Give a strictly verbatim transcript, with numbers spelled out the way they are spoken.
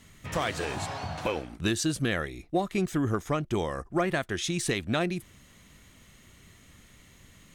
Prizes. Boom. This is Mary walking through her front door right after she saved ninety